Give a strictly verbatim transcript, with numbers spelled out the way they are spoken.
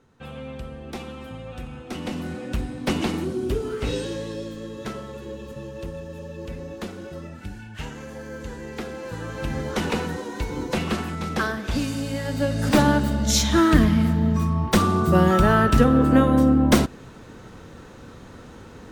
But I don't know